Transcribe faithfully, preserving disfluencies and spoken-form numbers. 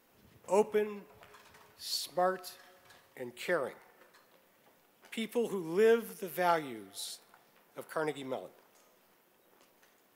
Open, smart, and caring. People who live the values of Carnegie Mellon.